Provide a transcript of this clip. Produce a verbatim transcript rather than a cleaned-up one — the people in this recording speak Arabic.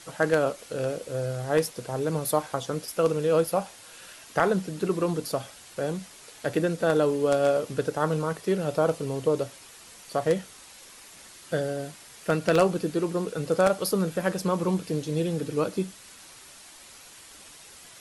حاجة آه، آه، عايز تتعلمها صح عشان تستخدم الاي اي صح، اتعلم تديله برومبت صح. فاهم؟ اكيد انت لو آه، بتتعامل معاه كتير هتعرف الموضوع ده. صحيح. آه، فانت لو بتديله برومبت، انت تعرف اصلا ان في حاجة اسمها برومبت انجينيرنج دلوقتي.